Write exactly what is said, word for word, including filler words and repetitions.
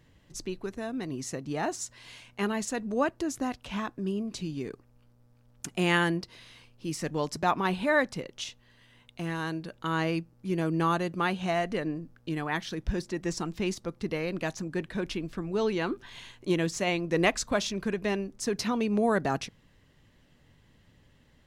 speak with him? And he said, yes. And I said, what does that cap mean to you? And he said, well, it's about my heritage. And I, you know, nodded my head and, you know, actually posted this on Facebook today and got some good coaching from William, you know, saying the next question could have been, so tell me more about your